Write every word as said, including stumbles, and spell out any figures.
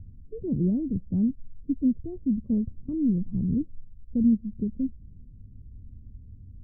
He's not the eldest son. He can scarcely be called Hamley of Hamley, said Missus Gibson.